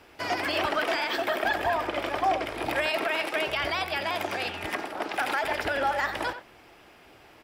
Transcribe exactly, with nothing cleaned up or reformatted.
ดีโอเวอร์แซ่เบรกเบรกเบรกอย่าเล่นอย่าเล่นเบรกต่อไปจะชนรถแล้ว